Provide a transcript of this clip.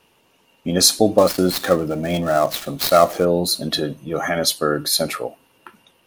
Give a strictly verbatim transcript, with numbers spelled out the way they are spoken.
Municipal buses cover the main routes from South Hills into Johannesburg Central.